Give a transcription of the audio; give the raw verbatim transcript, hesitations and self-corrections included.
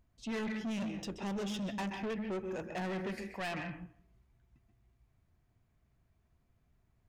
European to publish an accurate book of Arabic grammar.